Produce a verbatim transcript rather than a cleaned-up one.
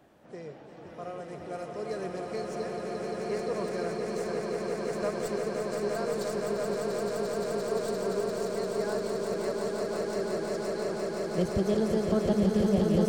Para la declaratoria de emergencia, y esto nos garantiza que estamos considerados después de los desbordamientos del río